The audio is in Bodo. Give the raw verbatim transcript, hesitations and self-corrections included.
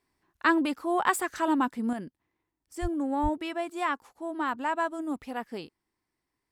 आं बेखौ आसा खालामाखैमोन। जों न'आव बेबायदि आखुखौ माब्लाबाबो नुफेराखै!